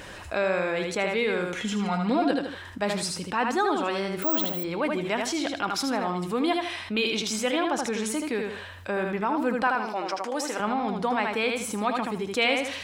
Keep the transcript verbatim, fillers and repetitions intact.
euh, et qu'il y avait euh, plus ou moins de monde, bah, je me sentais pas bien. Genre, il y a des fois où j'avais ouais, des vertiges, j'ai l'impression que j'avais envie de vomir, mais je disais rien parce que je sais que euh, mes parents veulent pas comprendre. Genre, pour eux, c'est vraiment dans ma tête, c'est moi qui en fais des caisses.